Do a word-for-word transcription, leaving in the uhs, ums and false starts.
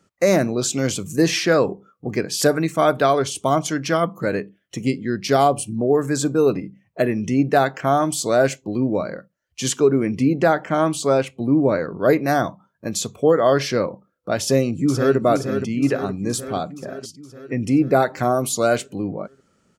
And listeners of this show will get a seventy-five dollars sponsored job credit to get your jobs more visibility at Indeed.com slash Blue Wire. Just go to Indeed.com slash Blue Wire right now and support our show by saying you heard about Indeed on this podcast. Indeed.com slash Blue Wire.